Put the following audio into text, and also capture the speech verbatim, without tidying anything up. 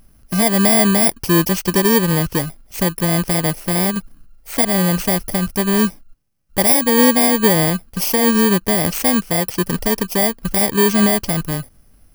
Have a man that too, just to get even with you, said Grandfather Frog, settling himself comfortably. But I believe I will, to show you that there are some folks who can take a joke without losing their temper.